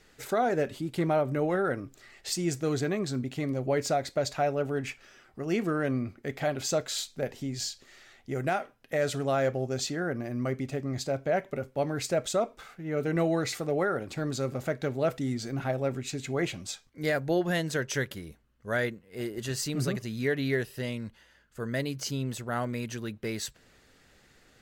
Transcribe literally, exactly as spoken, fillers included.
Fry that he came out of nowhere and seized those innings and became the White Sox best high leverage reliever. And it kind of sucks that he's, you know, not as reliable this year and, and might be taking a step back. But if Bummer steps up, you know, they're no worse for the wear in terms of effective lefties in high leverage situations. Yeah, bullpens are tricky, right? It, it just seems mm-hmm. like it's a year to year thing for many teams around Major League Baseball.